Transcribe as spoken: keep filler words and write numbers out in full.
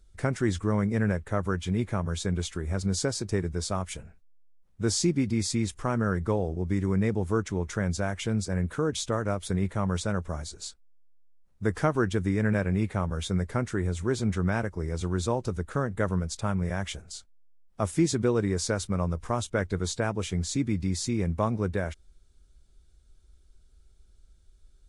country's growing internet coverage and e-commerce industry has necessitated this option. The C B D C's primary goal will be to enable virtual transactions and encourage startups and e-commerce enterprises. The coverage of the internet and e-commerce in the country has risen dramatically as a result of the current government's timely actions. A feasibility assessment on the prospect of establishing C B D C in Bangladesh